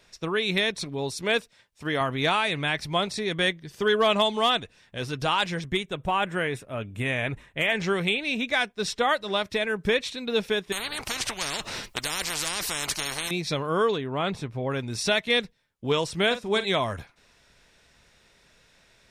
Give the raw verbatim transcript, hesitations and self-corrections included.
Three hits, Will Smith, three R B I, and Max Muncy, a big three-run home run as the Dodgers beat the Padres again. Andrew Heaney, he got the start. The left-hander pitched into the fifth inning and pitched well. The Dodgers offense gave Heaney some early run support in the second. Will Smith went yard.